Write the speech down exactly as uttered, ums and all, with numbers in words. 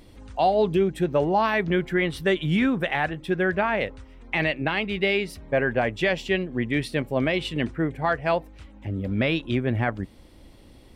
all due to the live nutrients that you've added to their diet. And at ninety days, better digestion, reduced inflammation, improved heart health, and you may even have